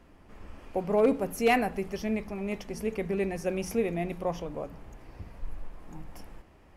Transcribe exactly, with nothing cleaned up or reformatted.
po broju pacijenata i težini kliničke slike bili nezamislivi meni prošle godine.